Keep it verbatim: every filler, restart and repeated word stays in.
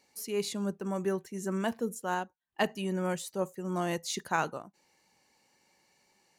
association with the Mobilities and Methods Lab at the University of Illinois at Chicago.